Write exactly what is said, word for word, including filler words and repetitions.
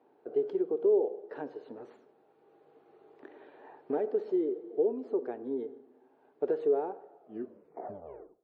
できることを感謝します。毎年大晦日に私はゆっくり